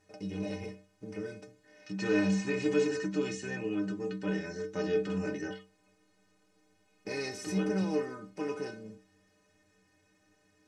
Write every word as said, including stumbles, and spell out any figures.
Y yo la dejé, simplemente. Yo, ¿qué sientes que tuviste en un momento con tu pareja ese fallo de personalizar? Eh, sí, pero por lo que